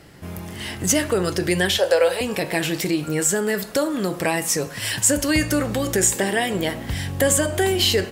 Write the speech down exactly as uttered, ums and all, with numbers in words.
Дякуємо тобі, наша дорогенька, кажуть рідні, за невтомну працю, за твої турботи, старання та за те, що